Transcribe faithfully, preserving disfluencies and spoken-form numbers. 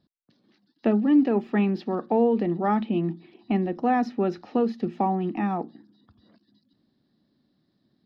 The window frames were old and rotting, and the glass was close to falling out.